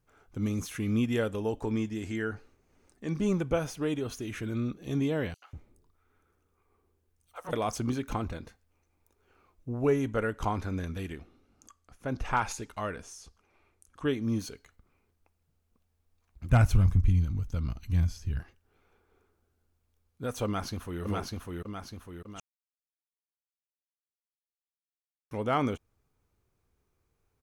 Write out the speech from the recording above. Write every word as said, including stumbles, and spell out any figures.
the mainstream media, the local media here, in being the best radio station in, in the area. I've read lots of music content. Way better content than they do. Fantastic artists. Great music. That's what I'm competing them with them against here. That's what I'm asking for you. I'm asking for you. I'm asking for you. I'm asking. Scroll down there.